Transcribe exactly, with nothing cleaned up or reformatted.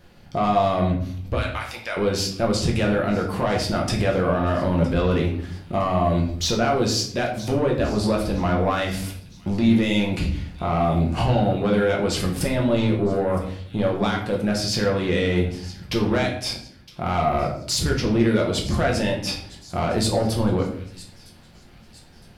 Um, but I think that was that was together under Christ, not together on our own ability. Um, so that was that void that was left in my life, leaving um, home, whether that was from family or you know lack of necessarily a direct uh, spiritual leader that was present, uh, is ultimately what